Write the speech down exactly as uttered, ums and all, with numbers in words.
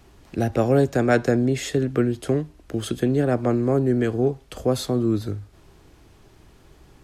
La parole est à Madame Michèle Bonneton, pour soutenir l'amendement numéro trois cent douze.